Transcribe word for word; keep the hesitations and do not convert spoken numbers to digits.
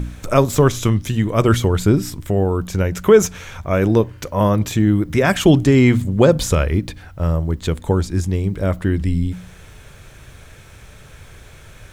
outsourced some few other sources for tonight's quiz. I looked onto the actual Dave website, um, which of course is named after the